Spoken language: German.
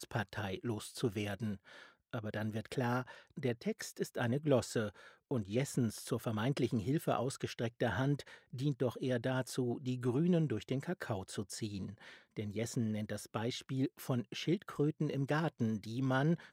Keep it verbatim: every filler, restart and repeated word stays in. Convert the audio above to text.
Wirtschaftspartei loszuwerden. Aber dann wird klar, der Text ist eine Glosse, und Jessens zur vermeintlichen Hilfe ausgestreckte Hand dient doch eher dazu, die Grünen durch den Kakao zu ziehen. Denn Jessen nennt das Beispiel von Schildkröten im Garten, die man,